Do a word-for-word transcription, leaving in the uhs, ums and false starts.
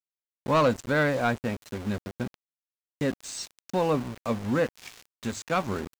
Well, it's very, I think, significant. It's full of, of rich discoveries.